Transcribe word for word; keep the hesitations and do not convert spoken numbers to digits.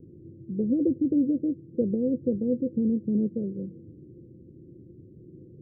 बहुत अच्छी तरीके से चबा चबा के खाना खाना चाहिए।